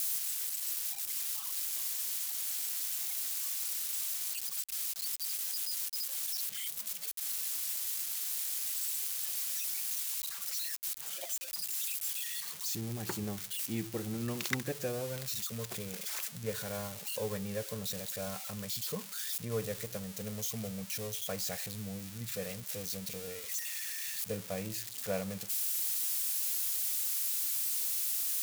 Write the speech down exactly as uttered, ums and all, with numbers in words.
Sí, me imagino. Y por ejemplo, ¿nun- ¿nunca te ha dado ganas así como que viajar a, o venir a conocer acá a México? Digo, ya que también tenemos como muchos paisajes muy diferentes dentro de, del país, claramente.